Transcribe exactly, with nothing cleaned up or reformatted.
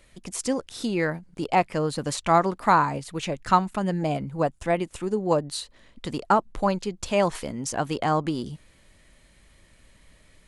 He could still hear the echoes of the startled cries which had come from the men who had threaded through the woods to the up-pointed tail fins of the L B.